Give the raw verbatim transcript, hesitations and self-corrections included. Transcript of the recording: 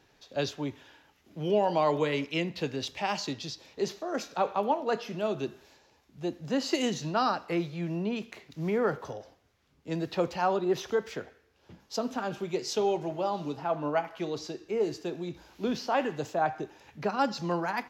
as we warm our way into this passage is, is first, I, I want to let you know that, that this is not a unique miracle in the totality of Scripture. Sometimes we get so overwhelmed with how miraculous it is that we lose sight of the fact that God's miraculous